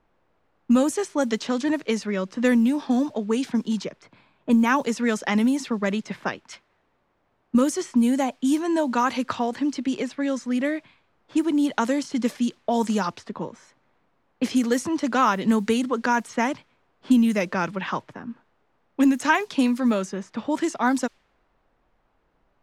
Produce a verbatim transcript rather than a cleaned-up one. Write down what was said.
Moses led the children of Israel to their new home away from Egypt, and now Israel's enemies were ready to fight. Moses knew that even though God had called him to be Israel's leader, he would need others to defeat all the obstacles. If he listened to God and obeyed what God said, he knew that God would help them. When the time came for Moses to hold his arms up